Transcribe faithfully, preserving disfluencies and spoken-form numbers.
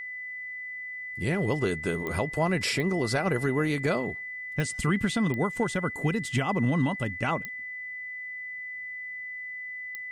Yeah, well, the, the help wanted shingle is out everywhere you go. Has three percent of the workforce ever quit its job in one month? I doubt it.